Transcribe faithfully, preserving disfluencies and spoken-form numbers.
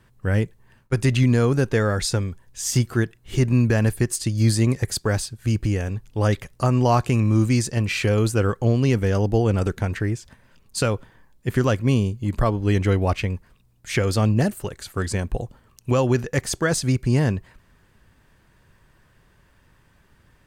right? But did you know that there are some secret hidden benefits to using ExpressVPN, like unlocking movies and shows that are only available in other countries? So if you're like me, you probably enjoy watching shows on Netflix, for example. Well, with ExpressVPN,